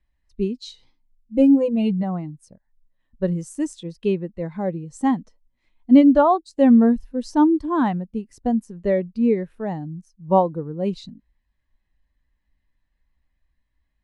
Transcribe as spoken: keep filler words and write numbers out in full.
speech, Bingley made no answer, but his sisters gave it their hearty assent, and indulged their mirth for some time at the expense of their dear friend's vulgar relations.